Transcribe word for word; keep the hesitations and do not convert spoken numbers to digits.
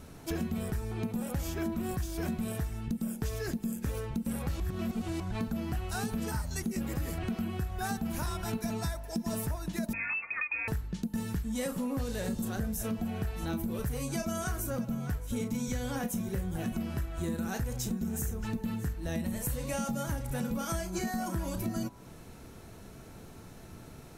የሁለታንም ሰው ናፍቆቴ የባሰው ሂድያት ይለኛል የራቀችልኝ ሰው ላይነ ስጋ ባክተን ባየሁት